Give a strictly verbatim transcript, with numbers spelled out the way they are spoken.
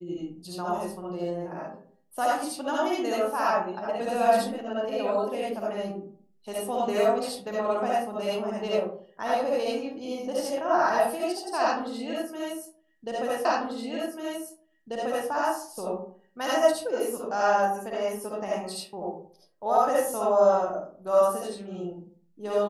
de não responder nem nada. Só que, tipo, não rendeu, sabe? Aí depois eu acho que eu mandei outro e ele também respondeu, mas tipo, demorou pra responder e não rendeu. Aí eu peguei e, e deixei pra lá. Aí eu fiquei chateada uns dias, mas depois passou uns dias, mas depois passou. Mas é tipo isso, as experiências que eu tenho, tipo, ou a pessoa gosta de mim e eu